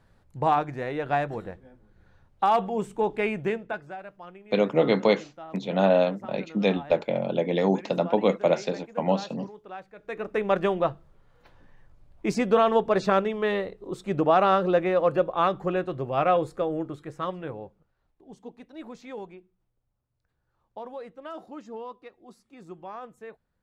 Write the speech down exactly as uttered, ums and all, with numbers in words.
भाग जाए या गायब हो जाए। अब उसको कई दिन तक ज़ाहिर पानी नहीं, pero creo que puede funcionar. Hay gente a la que, a la que le gusta, tampoco es para hacerse famoso, ¿no? तलाश करते करते ही मर जाऊंगा। इसी दौरान वो परेशानी में उसकी दोबारा आंख लगे और जब आंख खुले तो दोबारा उसका ऊंट उसके सामने हो, तो उसको कितनी खुशी होगी। और वो इतना खुश हो कि उसकी जुबान से